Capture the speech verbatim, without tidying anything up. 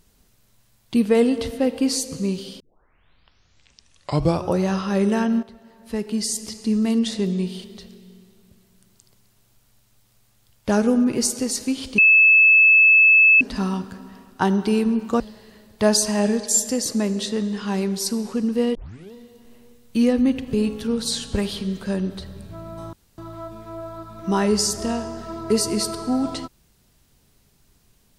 Die Welt vergisst mich, aber euer Heiland vergisst die Menschen nicht. Darum ist es wichtig, am Tag, an dem Gott das Herz des Menschen heimsuchen wird, ihr mit Petrus sprechen könnt. Meister, es ist gut,